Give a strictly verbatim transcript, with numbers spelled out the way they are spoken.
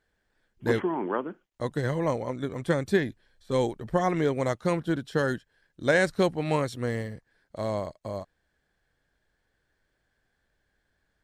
What's that, wrong, brother? Okay, hold on. I'm, I'm trying to tell you. So the problem is when I come to the church, last couple months, man, uh, uh,